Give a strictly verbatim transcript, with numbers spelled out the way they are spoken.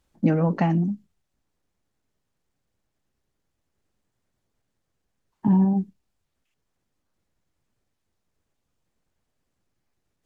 牛肉干呢？嗯